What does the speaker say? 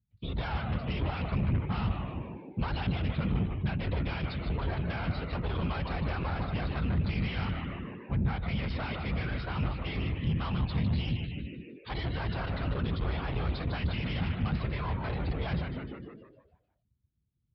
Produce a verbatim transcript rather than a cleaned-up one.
Tidak peristiwa akan menempah. Mana dari satu dan dengan semuanya seperti membaca jamaah siasat Nigeria. Matakan ya sake ganin samun irin imamin canji. Har yanzu a jihar Kano da jihohin arewacin Najeriya masu neman farin tafiya.